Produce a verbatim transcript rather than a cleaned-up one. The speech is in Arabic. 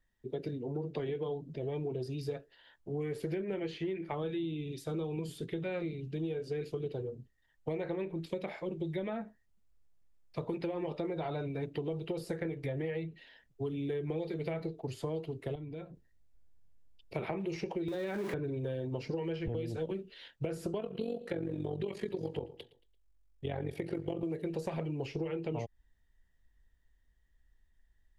كانت الأمور طيبة وتمام ولذيذة، وفضلنا ماشيين حوالي سنة ونص كده، الدنيا زي الفل تمام. وأنا كمان كنت فاتح قرب الجامعة، فكنت بقى معتمد على الطلاب بتوع السكن الجامعي والمناطق بتاعة الكورسات والكلام ده. فالحمد والشكر لله يعني كان المشروع ماشي كويس جميل. قوي. بس برضو كان الموضوع فيه ضغوطات، يعني فكرة برضو انك انت صاحب المشروع، انت مش اه